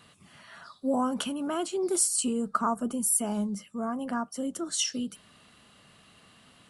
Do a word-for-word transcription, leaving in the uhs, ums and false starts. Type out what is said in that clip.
One can imagine the stew covered in sand, running up the little street.